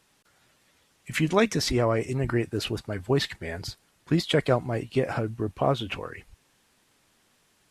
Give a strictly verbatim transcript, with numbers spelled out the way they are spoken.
If you'd like to see how I integrate this with my voice commands, please check out my GitHub repository.